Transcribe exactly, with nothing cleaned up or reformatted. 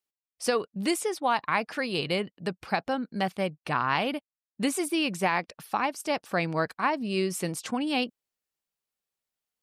So this is why I created the Prep-Em Method Guide. This is the exact five-step framework I've used since twenty eighteen.